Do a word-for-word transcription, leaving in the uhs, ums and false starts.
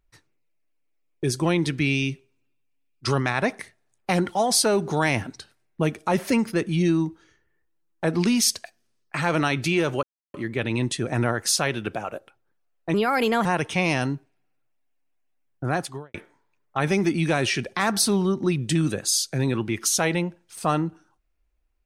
is going to be dramatic and also grand. Like, I think that you at least have an idea of what you're getting into and are excited about it. And you already know how to can, and that's great. I think that you guys should absolutely do this. I think it'll be exciting, fun.